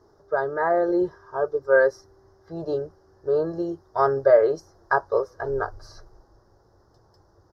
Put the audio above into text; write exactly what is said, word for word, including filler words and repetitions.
primarily herbivorous, feeding mainly on berries, apples, and nuts.